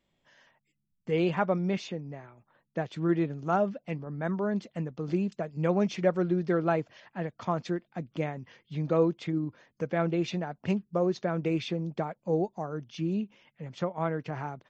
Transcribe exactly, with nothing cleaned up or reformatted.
They have a mission now that's rooted in love and remembrance and the belief that no one should ever lose their life at a concert again. You can go to the foundation at pink bows foundation dot org, and I'm so honored to have